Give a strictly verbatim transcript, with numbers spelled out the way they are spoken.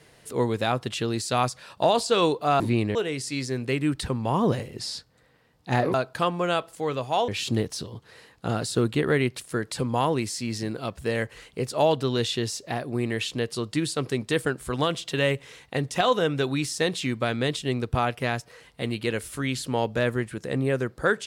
or without the chili sauce. Also, uh, holiday season, they do tamales at uh, coming up for the holiday schnitzel. Uh, so get ready for tamale season up there. It's all delicious at Wiener Schnitzel. Do something different for lunch today and tell them that we sent you by mentioning the podcast, and you get a free small beverage with any other purchase.